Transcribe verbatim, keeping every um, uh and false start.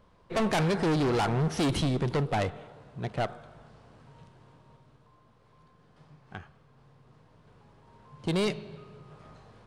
ป้องกันก็คืออยู่หลัง ซี ที เป็นต้นไปนะครับทีนี้